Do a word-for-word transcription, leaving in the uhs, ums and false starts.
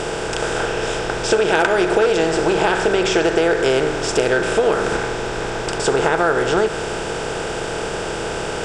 So we have our equations. We have to make sure that they are in standard form. So we have our original